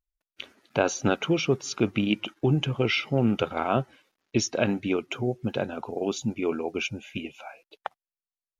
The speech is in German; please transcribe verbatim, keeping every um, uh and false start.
Das Naturschutzgebiet Untere Schondra ist ein Biotop mit einer großen biologischen Vielfalt.